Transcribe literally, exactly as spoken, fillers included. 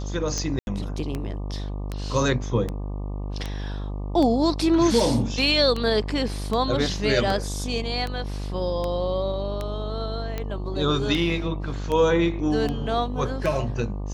de ver ao cinema. Entretenimento. Qual é que foi? O último fomos. filme que fomos ver ao cinema foi... Não me lembro. Eu digo que foi o, o Accountant.